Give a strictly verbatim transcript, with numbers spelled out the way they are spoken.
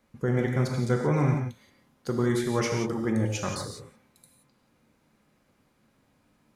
По американским законам, то, боюсь, у вашего друга нет шансов.